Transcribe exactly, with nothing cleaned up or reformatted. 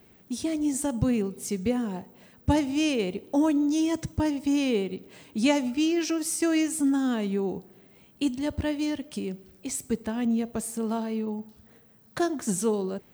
Я не забыл тебя. Поверь, о нет, поверь, я вижу все и знаю, и для проверки испытания посылаю, как золото